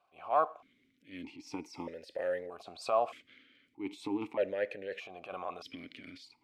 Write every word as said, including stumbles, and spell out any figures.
the harp, and he said some inspiring words himself, which solidified my conviction to get him on this podcast.